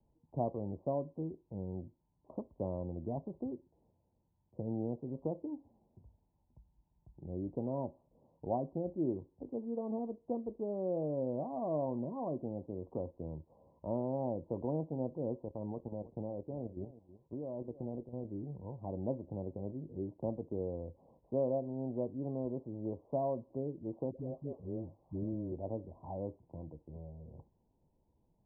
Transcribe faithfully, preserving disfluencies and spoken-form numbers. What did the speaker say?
copper in the solid state, and krypton in the gaseous state. Can you answer this question? No, you cannot. Why can't you? Because you don't have a temperature. Oh, now I can answer this question. Alright, so glancing at this, if I'm looking at kinetic energy, we realize that kinetic energy, well, how to measure kinetic energy is temperature. So that means that even though this is your solid state, your surface temperature is D. That has the highest temperature.